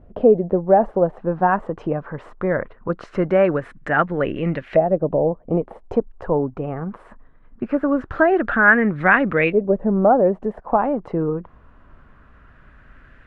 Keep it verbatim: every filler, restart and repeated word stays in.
indicated the restless vivacity of her spirit, which today was doubly indefatigable in its tiptoe dance, because it was played upon and vibrated with her mother's disquietude.